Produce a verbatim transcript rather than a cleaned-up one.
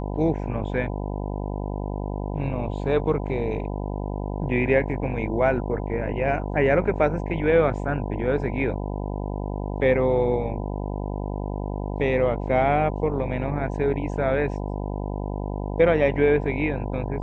Uf, no sé, no sé porque yo diría que como igual, porque allá, allá lo que pasa es que llueve bastante, llueve seguido, pero, pero acá por lo menos hace brisa a veces, pero allá llueve seguido, entonces